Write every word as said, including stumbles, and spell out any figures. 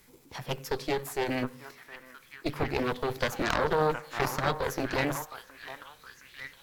perfekt sortiert sind. Ich gucke immer drauf, dass mein Auto schön sauber ist und glänzt.